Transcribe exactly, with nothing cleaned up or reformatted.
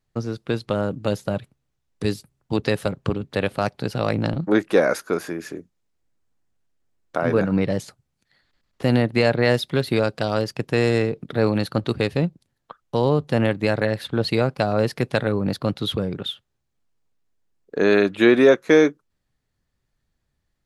Entonces, pues va, va a estar, pues, putefa- putrefacto esa vaina, ¿no? Uy, qué asco, sí, sí. Bueno, Paila. mira esto. Tener diarrea explosiva cada vez que te reúnes con tu jefe o tener diarrea explosiva cada vez que te reúnes con tus suegros. Eh, yo diría que